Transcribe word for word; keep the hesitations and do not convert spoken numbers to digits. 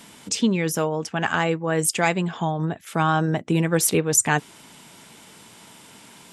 eighteen years old when I was driving home from the University of Wisconsin.